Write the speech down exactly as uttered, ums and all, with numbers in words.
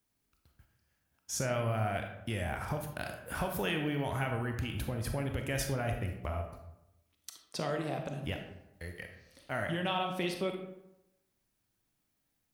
So, uh, yeah, ho- uh, hopefully we won't have a repeat in twenty twenty, but guess what I think, Bob? It's already happening. Yeah, very good. All right. You're not on Facebook?